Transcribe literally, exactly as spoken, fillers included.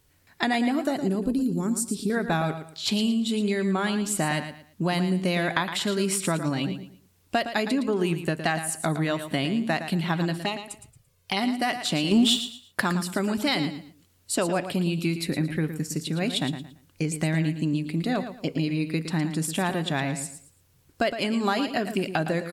And I know that nobody wants to hear about changing your mindset when they're actually struggling. But I do believe that that's a real thing that can have an effect, and that change comes from within. So what can you do to improve the situation? Is there anything you can do? It may be a good time to strategize. But in light of the other